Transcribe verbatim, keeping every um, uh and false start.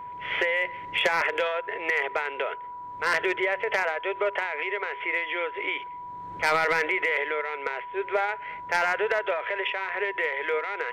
سه. شهداد نهبندان. محدودیت تردد با تغییر مسیر جزئی. کمربندی دهلوران مسدود و تردد در داخل شهر دهلوران